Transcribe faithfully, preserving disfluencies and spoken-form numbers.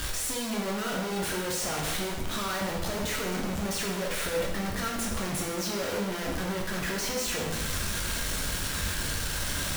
Seeing you will not read for yourself, you hide and play truant with Mister Whitford, and the consequence is you are ignorant of your country's history.